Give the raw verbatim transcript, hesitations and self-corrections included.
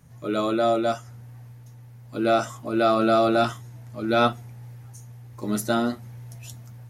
Hola, hola, hola. Hola, hola, hola, hola. Hola. ¿Cómo están?